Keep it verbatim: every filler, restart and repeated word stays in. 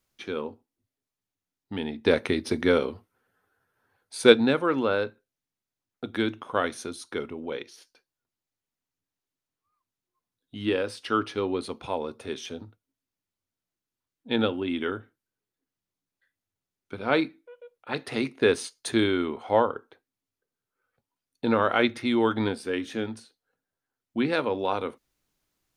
Churchill, many decades ago, said, "Never let a good crisis go to waste." Yes, Churchill was a politician and a leader, but I I take this to heart. In our I T organizations, we have a lot of